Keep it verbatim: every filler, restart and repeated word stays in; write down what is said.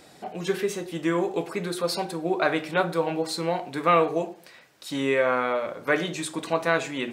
où je fais cette vidéo au prix de soixante euros avec une offre de remboursement de vingt euros qui est euh, valide jusqu'au trente et un juillet.